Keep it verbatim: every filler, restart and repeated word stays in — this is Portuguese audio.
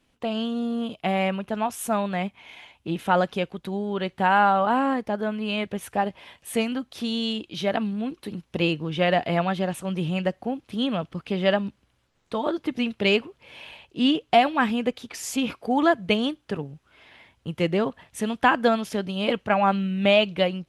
tem é, muita noção, né? E fala que é cultura e tal, ah, tá dando dinheiro pra esse cara, sendo que gera muito emprego, gera, é uma geração de renda contínua, porque gera todo tipo de emprego e é uma renda que circula dentro, entendeu? Você não tá dando o seu dinheiro para uma mega empresa